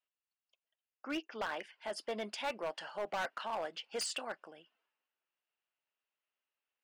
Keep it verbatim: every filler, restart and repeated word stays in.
Greek life has been integral to Hobart College historically.